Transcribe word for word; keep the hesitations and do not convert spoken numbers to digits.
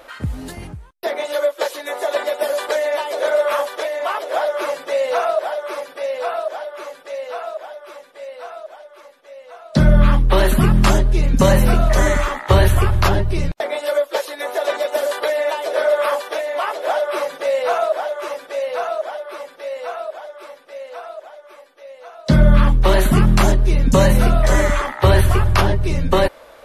Bust it, bust it, bust it, bust it, bust it.